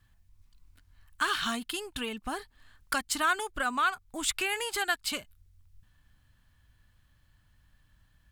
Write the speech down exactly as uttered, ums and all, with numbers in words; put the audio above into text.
આ hiking trail પર કચરાનું પ્રમાણ ઉશ્કેરણીજનક છે.